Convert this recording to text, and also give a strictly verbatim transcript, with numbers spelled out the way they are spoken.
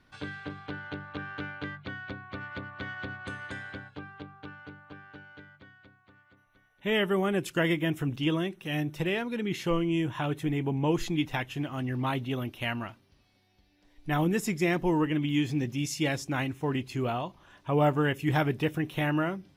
Hey everyone, it's Greg again from D-Link, and today I'm going to be showing you how to enable motion detection on your My D-Link camera. Now in this example we're going to be using the D C S nine forty-two L. However, if you have a different camera